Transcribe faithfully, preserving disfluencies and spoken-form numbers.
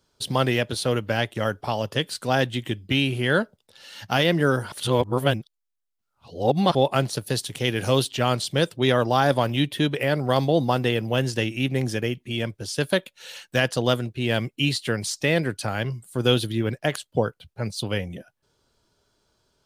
This Monday episode of Backyard Politics. Glad you could be here. I am your so unsophisticated host, John Smith. We are live on YouTube and Rumble Monday and Wednesday evenings at eight p.m. Pacific. That's eleven p.m. Eastern Standard Time for those of you in Export, Pennsylvania.